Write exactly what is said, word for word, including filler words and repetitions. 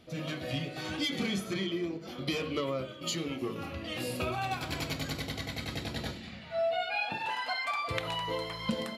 любви и пристрелил бедного Чунгу.